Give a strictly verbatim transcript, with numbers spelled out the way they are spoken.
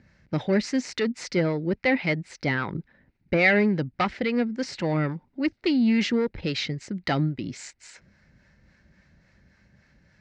The horses stood still with their heads down, bearing the buffeting of the storm with the usual patience of dumb beasts.